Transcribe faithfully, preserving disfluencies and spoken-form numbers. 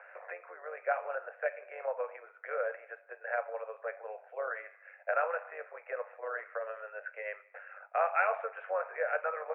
I think we really got one in the second game, although he was good. He just didn't have one of those like little flurries. And I want to see if we get a flurry from him in this game. Uh, I also just want to see another look